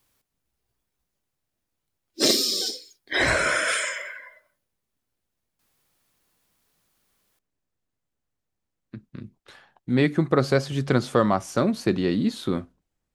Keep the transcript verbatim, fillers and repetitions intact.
Meio que um processo de transformação, seria isso?